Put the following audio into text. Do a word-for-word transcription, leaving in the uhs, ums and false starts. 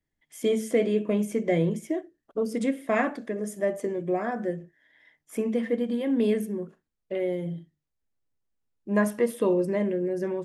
Se isso seria coincidência ou se de fato, pela cidade ser nublada, se interferiria mesmo, é, nas pessoas, né? no- Nas emoções